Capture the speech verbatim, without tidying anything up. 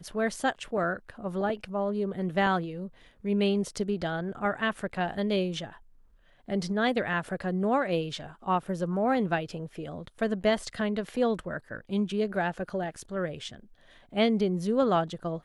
where such work of like volume and value remains to be done are Africa and Asia, and neither Africa nor Asia offers a more inviting field for the best kind of field worker in geographical exploration and in zoological,